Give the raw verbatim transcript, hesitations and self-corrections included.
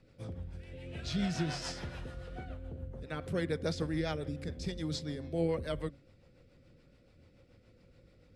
Jesus. And I pray that that's a reality continuously and more ever.